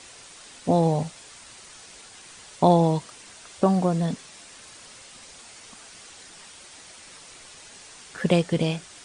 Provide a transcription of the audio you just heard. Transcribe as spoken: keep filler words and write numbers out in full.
어. 어 그런 거는 그래, 그래.